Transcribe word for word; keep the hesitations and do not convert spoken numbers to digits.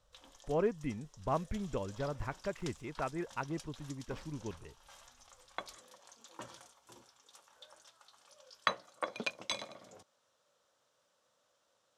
পরের দিন বাম্পিং দল যারা ধাক্কা খেয়েছে তাদের আগে প্রতিযোগিতা শুরু করবে।